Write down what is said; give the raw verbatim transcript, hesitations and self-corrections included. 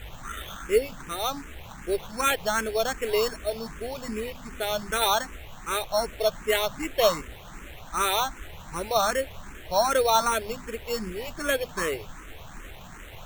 एहि ठाम पोठुआ जानवरक लेल अनुकूल नीति शानदार आ अप्रत्याशित अछि आ हमर घर वाला मित्र के नीक लगतै।